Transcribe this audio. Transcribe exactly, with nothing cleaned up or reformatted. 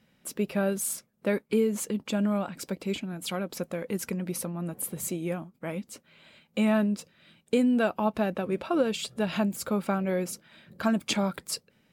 It's because there is a general expectation at startups that there is going to be someone that's the C E O, right? And in the op-ed that we published, the Hence co-founders kind of chalked